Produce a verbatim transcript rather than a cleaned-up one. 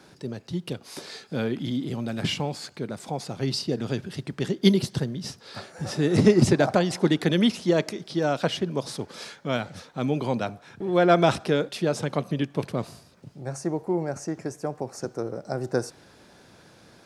thématique. Euh, et, et on a la chance que la France a réussi à le ré- récupérer in extremis. Et c'est, et c'est la Paris School Economics qui a, qui a arraché le morceau. Voilà, à mon grand dame. Voilà, Marc, tu as cinquante minutes pour toi. Merci beaucoup. Merci, Christian, pour cette euh, invitation.